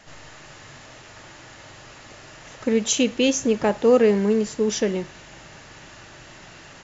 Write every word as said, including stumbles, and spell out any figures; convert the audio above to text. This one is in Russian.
включи песни которые мы не слушали